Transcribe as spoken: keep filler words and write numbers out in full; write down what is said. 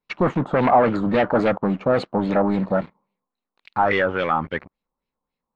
Košicom. Alex, vďaka za tvoj čas, pozdravujem ťa. A ja želám pekne.